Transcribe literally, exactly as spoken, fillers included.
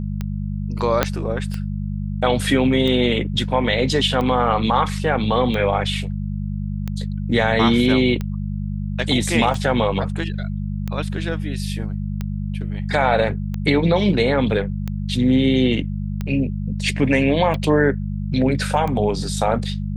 Gosto, gosto. É um filme de comédia, chama Máfia Mama, eu acho. E Máfia. aí, É com isso, quem? Máfia Mama. Acho que eu já, eu acho que eu já vi esse filme. Deixa eu ver. Cara, eu não lembro de, hum, tipo, nenhum ator muito famoso, sabe?